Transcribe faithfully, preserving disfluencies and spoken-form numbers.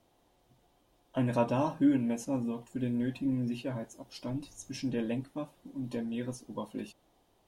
Ein Radar-Höhenmesser sorgt für den nötigen Sicherheitsabstand zwischen der Lenkwaffe und der Meeresoberfläche.